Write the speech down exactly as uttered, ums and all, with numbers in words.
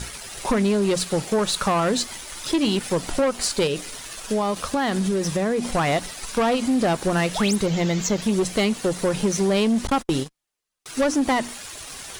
Cornelius for horse cars, Kitty for pork steak, while Clem, who is very quiet, brightened up when I came to him and said he was thankful for his lame puppy. Wasn't that